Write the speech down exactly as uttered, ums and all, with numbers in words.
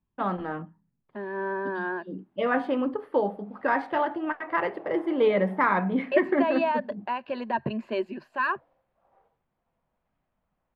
Ana. Ah, E eu achei muito fofo, porque eu acho que ela tem uma cara de brasileira, sabe? esse daí é, é aquele da Princesa e o Sapo?